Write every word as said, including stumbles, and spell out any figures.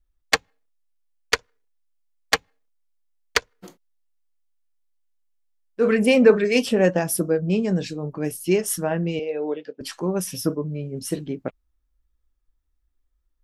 Добрый день, добрый вечер. Это «Особое мнение» на Живом Гвозде. С вами Ольга Пучкова с особым мнением Сергей Пархоменко.